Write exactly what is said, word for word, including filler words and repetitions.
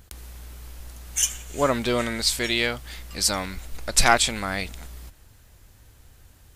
what I'm doing in this video is um attaching my